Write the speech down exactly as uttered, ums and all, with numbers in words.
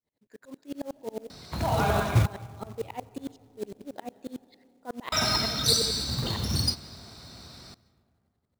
cái công ty logo ở, ở về i tê, về lĩnh vực i tê. Còn bạn thì bạn